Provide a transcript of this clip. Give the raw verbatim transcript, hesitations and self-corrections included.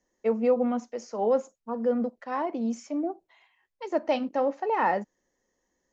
Eu vi algumas pessoas pagando caríssimo, mas até então eu falei: "Ah"